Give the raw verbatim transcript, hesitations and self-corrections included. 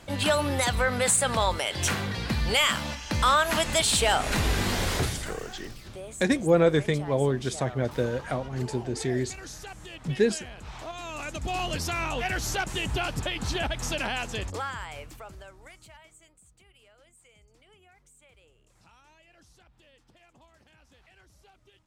You'll never miss a moment. Now, on with the show. I think one other thing while we're just talking about the outlines of the series, this oh, and the ball is out. Intercepted. Dante Jackson has it. Live from the Rich Eisen Studios in New York City. High intercepted. Cam Hart has it. Intercepted.